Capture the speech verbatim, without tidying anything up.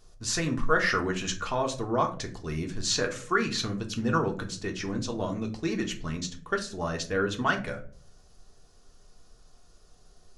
The same pressure which has caused the rock to cleave has set free some of its mineral constituents along the cleavage planes to crystallize there as mica.